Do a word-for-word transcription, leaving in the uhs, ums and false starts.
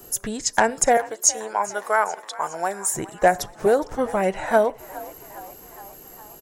speech and therapy team on the ground on Wednesday that will provide help